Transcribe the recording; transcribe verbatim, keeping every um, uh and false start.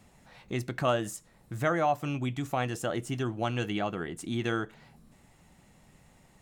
is because very often we do find ourselves, it's either one or the other. It's either